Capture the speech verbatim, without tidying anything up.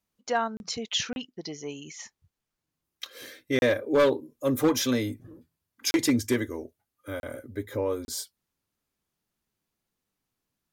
done to treat the disease? Yeah, well, unfortunately, treating's difficult uh, because